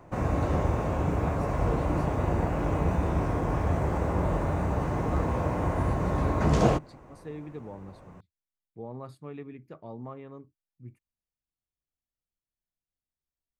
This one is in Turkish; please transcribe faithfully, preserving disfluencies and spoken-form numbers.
Çıkma sebebi de bu anlaşmadır. Bu anlaşmayla birlikte Almanya'nın bütün